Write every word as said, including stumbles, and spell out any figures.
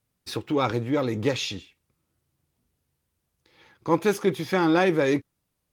surtout à réduire les gâchis. Quand est-ce que tu fais un live avec